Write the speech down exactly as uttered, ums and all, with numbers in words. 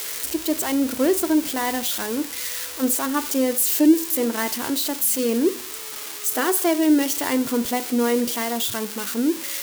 Es gibt jetzt einen größeren Kleiderschrank und zwar habt ihr jetzt fünfzehn Reiter anstatt zehn. Star Stable möchte einen komplett neuen Kleiderschrank machen